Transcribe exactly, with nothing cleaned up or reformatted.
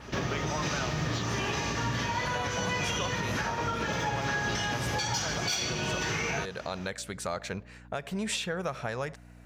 Bighorn Mountains. On next week's auction. Uh, can you share the highlight?